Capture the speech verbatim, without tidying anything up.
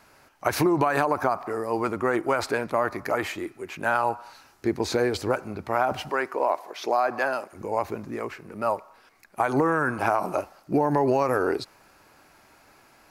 I flew by helicopter over the great West Antarctic ice sheet, which now people say is threatened to perhaps break off or slide down and go off into the ocean to melt. I learned how the warmer water is